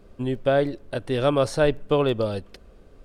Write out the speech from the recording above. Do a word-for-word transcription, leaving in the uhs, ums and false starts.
Nu peil ha te ramassañ por-le-breed.